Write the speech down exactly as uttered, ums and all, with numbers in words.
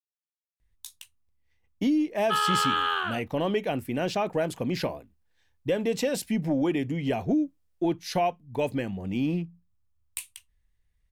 E F C C na Economic and Financial Crimes Commission. Dem dey chase people wey dey do yahoo or chop government money.